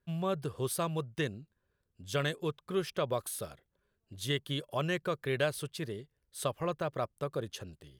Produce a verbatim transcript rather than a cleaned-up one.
ମହମ୍ମଦ୍ ହୁସାମୁଦ୍ଦିନ୍ ଜଣେ ଉତ୍କୃଷ୍ଟ ବକ୍ସର୍, ଯିଏକି ଅନେକ କ୍ରୀଡ଼ା ସୂଚୀରେ ସଫଳତା ପ୍ରାପ୍ତ କରିଛନ୍ତି ।